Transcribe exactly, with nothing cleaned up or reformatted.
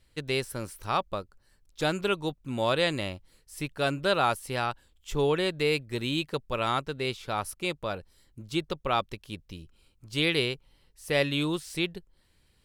दे संस्थापक चंद्रगुप्त मौर्य ने सिकंदर आसेआ छोड़े दे ग्रीक प्रांत दे शासकें पर जित्त प्राप्त कीती, जेह्‌ड़े सेल्यूसिड